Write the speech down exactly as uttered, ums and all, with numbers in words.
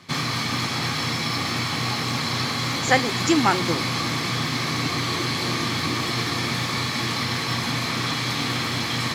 салют иди в манду